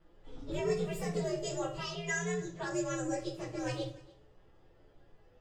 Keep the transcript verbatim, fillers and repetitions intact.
If you're looking for something with a bit more padded on them, you probably want to look at something like it.